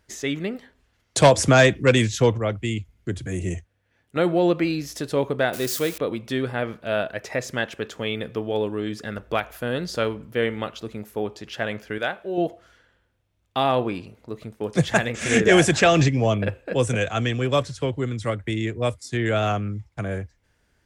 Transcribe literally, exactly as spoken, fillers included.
this evening? Tops, mate. Ready to talk rugby. Good to be here. No Wallabies to talk about this week, but we do have uh, a test match between the Wallaroos and the Black Ferns, so very much looking forward to chatting through that. Or are we looking forward to chatting through that? It was a challenging one, wasn't it? I mean, we love to talk women's rugby. We love to um, kind of